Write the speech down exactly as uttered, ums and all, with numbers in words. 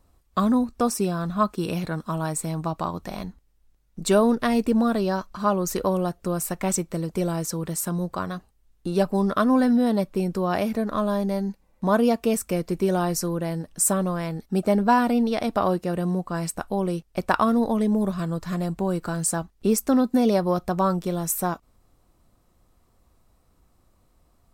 Anu tosiaan haki ehdonalaiseen vapauteen. Joan äiti Maria halusi olla tuossa käsittelytilaisuudessa mukana. Ja kun Anulle myönnettiin tuo ehdonalainen, Maria keskeytti tilaisuuden sanoen, miten väärin ja epäoikeudenmukaista oli, että Anu oli murhannut hänen poikansa, istunut neljä vuotta vankilassa